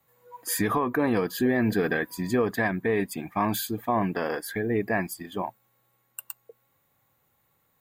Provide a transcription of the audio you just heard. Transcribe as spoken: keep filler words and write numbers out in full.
其后更有志愿者的急救站被警方释放的催泪弹击中。